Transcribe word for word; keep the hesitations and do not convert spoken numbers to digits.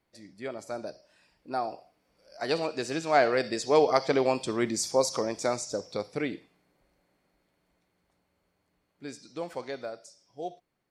Do, do you understand that? Now, I just want, there's a reason why I read this. What we actually want to read is First Corinthians chapter three. Please don't forget that hope